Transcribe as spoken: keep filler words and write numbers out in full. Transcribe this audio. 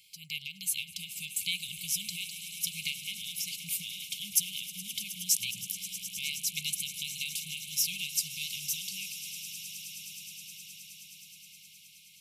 Der Landesämter für Pflege und Gesundheit sowie der Heimaufsichten vor Ort und soll ab Montag loslegen. Bayerns Ministerpräsident Markus Söder zu Bild am Sonntag.